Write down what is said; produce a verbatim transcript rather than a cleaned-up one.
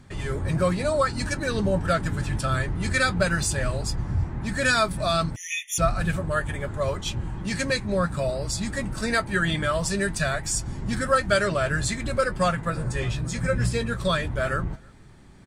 you and go, you know what, you could be a little more productive with your time. You could have better sales. You could have um, a different marketing approach. You can make more calls. You could clean up your emails and your texts. You could write better letters. You could do better product presentations. You could understand your client better.